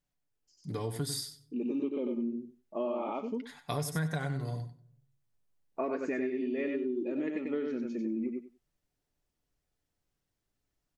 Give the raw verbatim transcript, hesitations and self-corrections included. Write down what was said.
ده اوفيس. الاتنين دول كانوا، اه عارفه. اه سمعت عنه اه. اه بس يعني اللي هي الامريكان فيرجن مش اليو.